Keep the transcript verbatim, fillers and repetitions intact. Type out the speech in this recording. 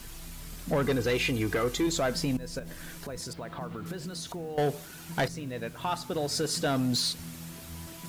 organization you go to. So I've seen this at places like Harvard Business School. I've seen it at hospital systems.